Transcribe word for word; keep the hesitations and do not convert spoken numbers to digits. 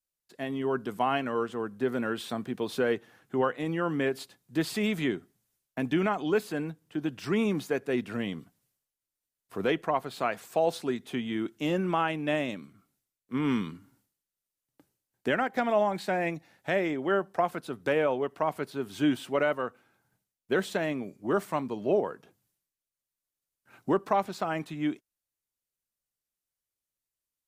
and your diviners, or diviners, some people say, who are in your midst, deceive you, and do not listen to the dreams that they dream. For they prophesy falsely to you in my name. Mm. They're not coming along saying, hey, we're prophets of Baal, we're prophets of Zeus, whatever. They're saying, we're from the Lord. We're prophesying to you